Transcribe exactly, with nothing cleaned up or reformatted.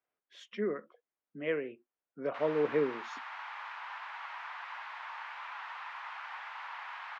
Stuart, Mary, The Hollow Hills.